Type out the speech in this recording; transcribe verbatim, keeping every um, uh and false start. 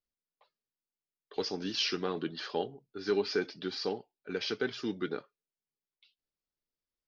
trois cent dix chemin Denis Franc, zéro sept, deux cents La Chapelle-sous-Aubenas